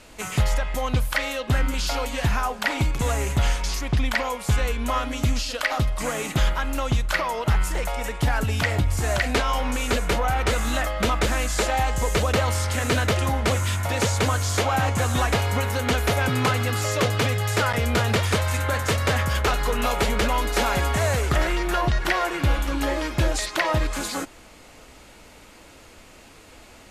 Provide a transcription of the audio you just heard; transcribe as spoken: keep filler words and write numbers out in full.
Step on the field, let me show you how we play. Strictly rose, mommy, you should upgrade. I know you're cold, I take you to Caliente. And I don't mean to brag or let my pain sag, but what else can I do with this much swagger? Like Rhythm F M, I am so big time, and I go love you long time. Hey, ain't no party like the Vegas party, cause when